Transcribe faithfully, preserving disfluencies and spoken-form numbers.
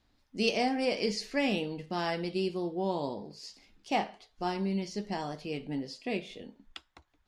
The area is framed by medieval walls, kept by municipality administration.